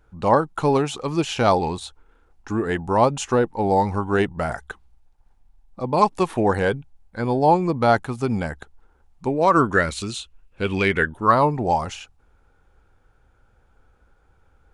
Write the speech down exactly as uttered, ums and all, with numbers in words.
dark colors of the shallows drew a broad stripe along her great back. About the forehead and along the back of the neck, the water grasses had laid a ground wash